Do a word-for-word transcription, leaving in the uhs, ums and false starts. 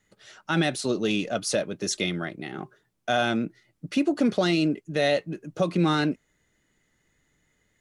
I'm absolutely upset with this game right now. Um, people complain that Pokemon